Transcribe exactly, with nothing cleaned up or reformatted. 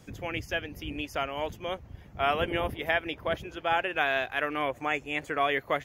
the twenty seventeen Nissan Altima. Uh, let me know if you have any questions about it. Uh, I don't know if Mike answered all your questions.